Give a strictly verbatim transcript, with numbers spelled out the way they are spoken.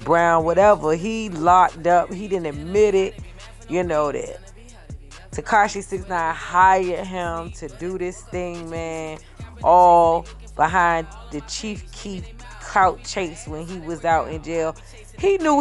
Brown, whatever, he locked up. He didn't admit it. You know that Tekashi six nine hired him to do this thing, man. All behind the Chief Keef clout chase when he was out in jail. He knew